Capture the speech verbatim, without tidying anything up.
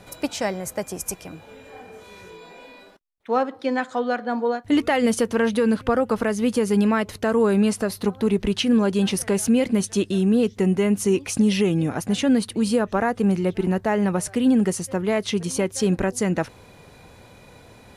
печальной статистики. Летальность от врожденных пороков развития занимает второе место в структуре причин младенческой смертности и имеет тенденции к снижению. Оснащенность УЗИ-аппаратами для перинатального скрининга составляет шестьдесят семь процентов.